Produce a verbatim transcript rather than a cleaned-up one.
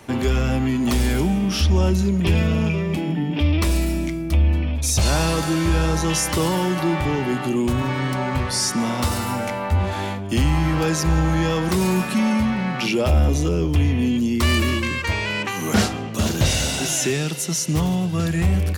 Ногами не ушла земля. Сяду я за стол дубовый грустно, и возьму я в руки джазовый винил. Сердце снова редко